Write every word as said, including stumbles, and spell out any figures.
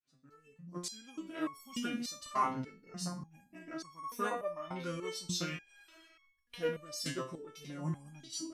Og tilliden er jo fuldstændig central i den der sammenhæng. Ikke? Altså for der før var mange ledere, som sagde, kan du være sikker på, at de laver noget, når de sidder